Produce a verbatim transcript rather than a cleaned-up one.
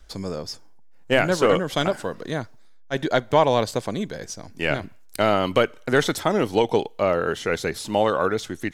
some of those. Yeah, I never, so, I never signed up for it, but yeah, I do. I bought a lot of stuff on eBay, so yeah. yeah. Um, but there's a ton of local, uh, or should I say, smaller artists we feature